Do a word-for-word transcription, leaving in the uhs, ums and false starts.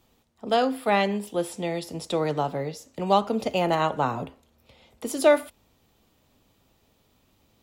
Hello, friends, listeners, and story lovers, and welcome to Anna Out Loud. This is our